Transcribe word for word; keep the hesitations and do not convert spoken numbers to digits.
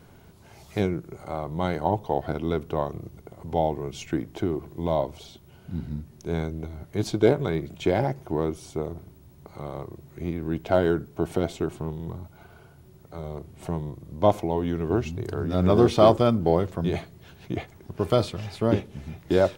And uh, my uncle had lived on Baldwin Street too, Loves. Mm-hmm. And uh, incidentally, Jack was, uh, uh, he retired professor from uh, uh, from Buffalo University. Mm-hmm. or Another University. South End boy from yeah, yeah. a professor, that's right. Mm-hmm. Yeah.